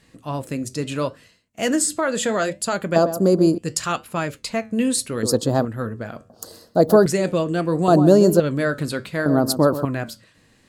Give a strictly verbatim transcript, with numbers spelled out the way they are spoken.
all things digital. And this is part of the show where I talk about maybe the top five tech news stories that you haven't heard about. Like, for example, number one, millions of Americans are carrying around smartphone apps